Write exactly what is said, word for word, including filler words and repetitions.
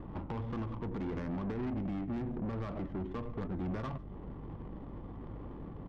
possono scoprire modelli di business basati sul software libero,